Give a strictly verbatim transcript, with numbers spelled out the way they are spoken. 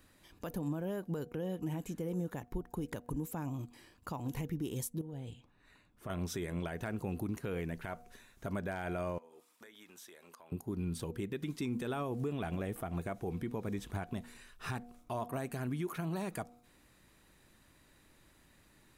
ปฐมฤกษ์เบิกฤกษ์นะฮะที่จะได้มีโอกาสพูดคุยกับคุณผู้ฟังของไทย พี บี เอส ด้วยฟังเสียงหลายท่านคงคุ้นเคยนะครับธรรมดาเราได้ยินเสียงของคุณโสภิตแต่จริงๆจะเล่าเบื้องหลังอะไรฟังนะครับผมพี่พพนิชภักเนี่ยหัดออกรายการวิทยุครั้งแรกกับ